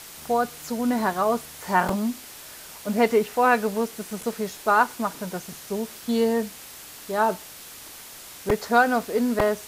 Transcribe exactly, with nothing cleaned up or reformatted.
Komfortzone herauszerren. Und hätte ich vorher gewusst, dass es so viel Spaß macht und dass es so viel ja, Return of Invest